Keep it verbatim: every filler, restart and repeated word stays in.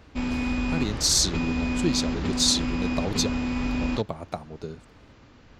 它连齿轮哦，最小的一个齿轮的倒角哦，都把它打磨的